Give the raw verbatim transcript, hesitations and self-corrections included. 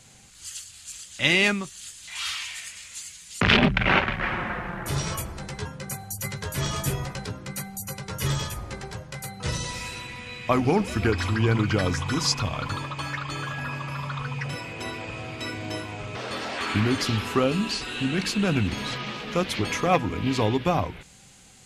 Aim. I won't forget to re-energize this time. You make some friends, you make some enemies. That's what traveling is all about.